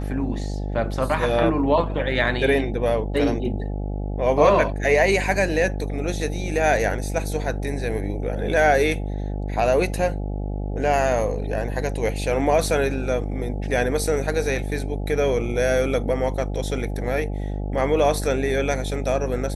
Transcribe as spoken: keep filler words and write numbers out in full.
فلوس. فبصراحة خلوا بالظبط. الوضع يعني الترند بقى سيء والكلام ده. جدا. هو بقول لك اه اي اي حاجه اللي هي التكنولوجيا دي لها يعني سلاح ذو حدين زي ما بيقولوا، يعني لها ايه حلاوتها، لا يعني حاجات وحشه. يعني هم اصلا ال... من- يعني مثلا حاجه زي الفيسبوك كده، ولا يقول لك بقى مواقع التواصل الاجتماعي معموله اصلا ليه؟ يقول لك عشان تقرب الناس